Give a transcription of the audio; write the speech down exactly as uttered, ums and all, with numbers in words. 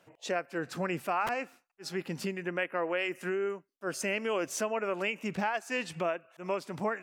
chapter twenty-five. As we continue to make our way through First Samuel, it's somewhat of a lengthy passage, but the most important